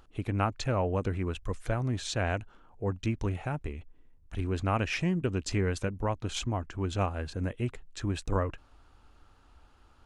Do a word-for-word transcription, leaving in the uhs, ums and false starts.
He could not tell whether he was profoundly sad or deeply happy, but he was not ashamed of the tears that brought the smart to his eyes and the ache to his throat.